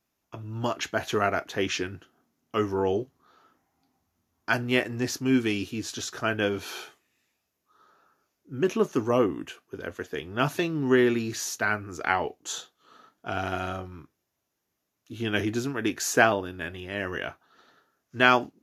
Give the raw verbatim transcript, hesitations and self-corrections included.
a much better adaptation overall. And yet in this movie, he's just kind of middle of the road with everything. Nothing really stands out. Um, you know, he doesn't really excel in any area. Now,